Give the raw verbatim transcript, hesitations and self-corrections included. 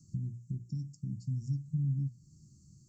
ne peut être utilisé qu'en milieu.